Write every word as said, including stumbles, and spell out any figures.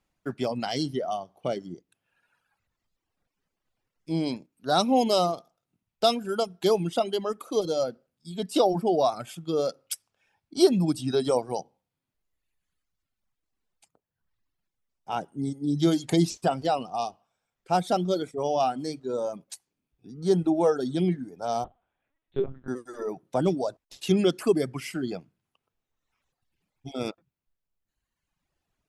是比较难一些啊，会计。嗯，然后呢，当时呢，给我们上这门课的一个教授啊，是个印度籍的教授。啊，你你就可以想象了啊，他上课的时候啊，那个印度味儿的英语呢，就是反正我听着特别不适应。嗯。